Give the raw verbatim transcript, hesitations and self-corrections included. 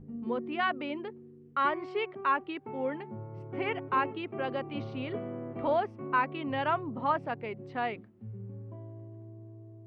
मोतियाबिंद आंशिक आकि पूर्ण, स्थिर आकि प्रगतिशील, ठोस आकि नरम भऽ सकैत छैक।